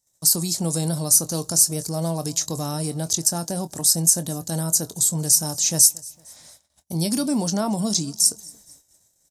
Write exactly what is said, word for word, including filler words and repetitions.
Hlasových novin hlasatelka Světlana Lavičková třicátého prvního prosince devatenáct set osmdesát šest. Někdo by možná mohl říct,